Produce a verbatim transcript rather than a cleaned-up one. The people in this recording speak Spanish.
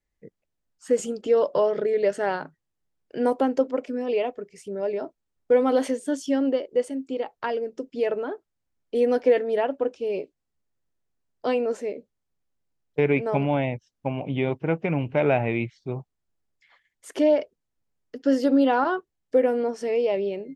Se sintió horrible, o sea, no tanto porque me doliera, porque sí me dolió, pero más la sensación de, de sentir algo en tu pierna y no querer mirar porque, ay, no sé, Pero ¿y no. cómo es? Como, yo creo que nunca las he visto. Es que, pues yo miraba, pero no se veía bien.